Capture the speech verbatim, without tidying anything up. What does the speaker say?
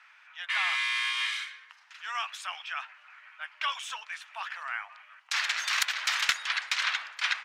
You're done. You're up, soldier. Now go sort this fucker out.